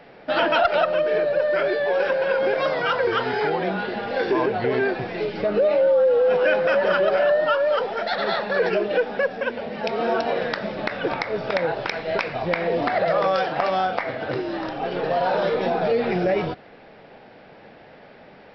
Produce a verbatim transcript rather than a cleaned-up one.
Recording? Oh, good. Alright, alright.